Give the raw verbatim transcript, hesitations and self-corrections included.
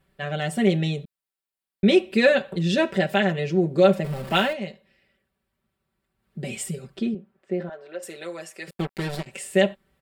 La relation, elle est maintenue. Mais que je préfère aller jouer au golf avec mon père, ben c'est OK. Tu sais, rendu là, c'est là où est-ce que faut que j'accepte